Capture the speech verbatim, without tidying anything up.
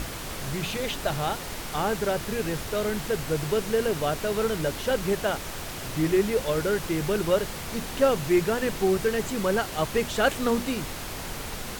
विशेषतः आज रात्री रेस्टॉरंटचं गजबजलेलं वातावरण लक्षात घेता, दिलेली ऑर्डर टेबलवर इतक्या वेगाने पोहोचण्याची मला अपेक्षाच नव्हती.